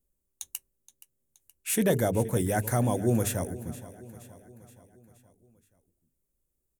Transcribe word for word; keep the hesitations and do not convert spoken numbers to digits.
Shida ga bakwai ya kama goma sha uku.